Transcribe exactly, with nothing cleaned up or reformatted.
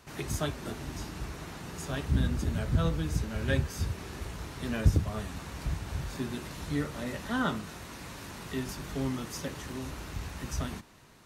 excitement. Excitement in our pelvis, in our legs, in our spine. So that here I am is a form of sexual excitement.